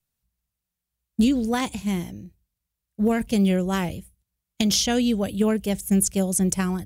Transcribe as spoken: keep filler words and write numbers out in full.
You let him work in your life and show you what your gifts and skills and talents